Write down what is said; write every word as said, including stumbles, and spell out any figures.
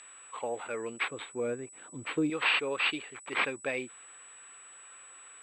call her untrustworthy until you're sure she has disobeyed.